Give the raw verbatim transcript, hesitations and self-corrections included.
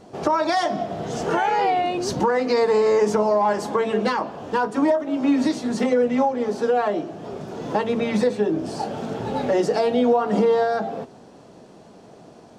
Try again. Spring. Spring it is. All right, spring it. Now, now, do we have any musicians here in the audience today? Any musicians? Is anyone here